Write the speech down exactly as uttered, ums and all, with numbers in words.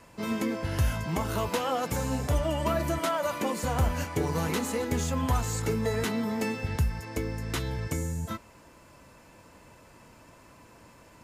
Махаббатың оңайтың арақ болса, болайын сен үшін маскүнем.